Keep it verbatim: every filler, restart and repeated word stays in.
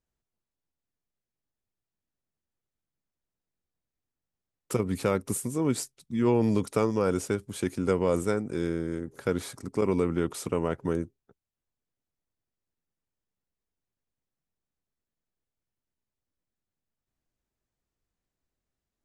Tabii ki haklısınız ama işte yoğunluktan maalesef bu şekilde bazen e, karışıklıklar olabiliyor, kusura bakmayın.